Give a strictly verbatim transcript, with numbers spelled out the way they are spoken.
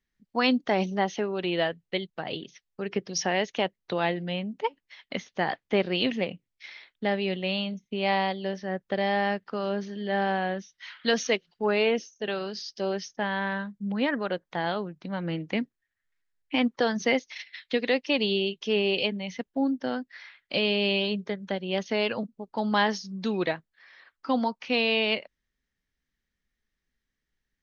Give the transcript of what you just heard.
cuenta es la seguridad del país, porque tú sabes que actualmente está terrible. La violencia, los atracos, las, los secuestros, todo está muy alborotado últimamente. Entonces, yo creo que, irí- que en ese punto eh, intentaría ser un poco más dura, como que